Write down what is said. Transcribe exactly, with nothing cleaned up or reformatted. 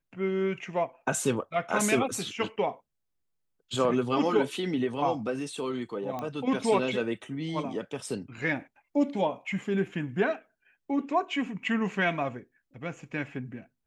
peu, tu vois. Ah, c'est vrai. La Ah, c'est caméra, vrai. c'est sur toi. Genre, le, C'est ou vraiment, le toi. film, il est vraiment Voilà. basé sur lui, quoi. Il n'y a pas Voilà. d'autres Ou toi, personnages tu. avec lui, il n'y a Voilà. personne. Rien. Ou toi, tu fais le film bien, ou toi, tu, tu nous fais un mauvais. Eh ben, c'était un film bien.